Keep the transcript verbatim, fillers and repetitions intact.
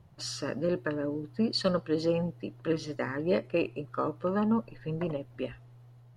Del paraurti sono presenti prese d'aria che incorporano i fin di nebbia.